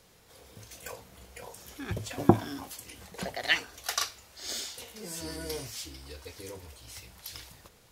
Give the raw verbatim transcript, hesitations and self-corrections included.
Hmm. Tacarán. Sí, ya te quiero muchísimo.